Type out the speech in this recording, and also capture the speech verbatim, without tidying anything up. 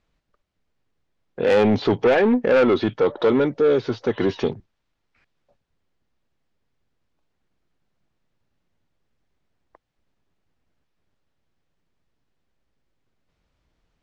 En su prime era Lucito, actualmente es este Christian.